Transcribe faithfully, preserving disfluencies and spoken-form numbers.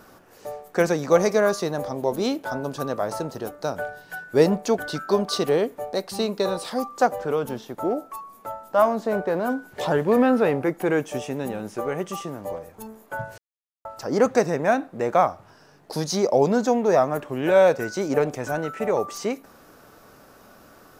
그래서 이걸 해결할 수 있는 방법이 방금 전에 말씀드렸던 왼쪽 뒤꿈치를 백스윙 때는 살짝 들어주시고 다운스윙 때는 밟으면서 임팩트를 주시는 연습을 해주시는 거예요. 자, 이렇게 되면 내가 굳이 어느 정도 양을 돌려야 되지 이런 계산이 필요 없이